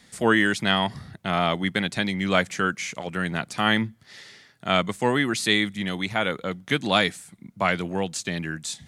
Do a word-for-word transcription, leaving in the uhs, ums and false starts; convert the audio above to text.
four years now. Uh, we've been attending New Life Church all during that time. Uh, before we were saved, you know, we had a, a good life by the world standards.